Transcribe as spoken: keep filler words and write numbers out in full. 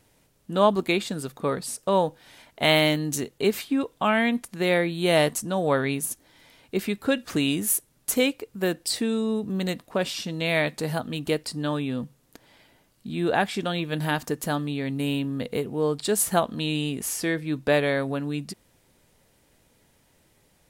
No obligations, of course. Oh, and if you aren't there yet, no worries. If you could please, take the two-minute questionnaire to help me get to know you. You actually don't even have to tell me your name. It will just help me serve you better when we do.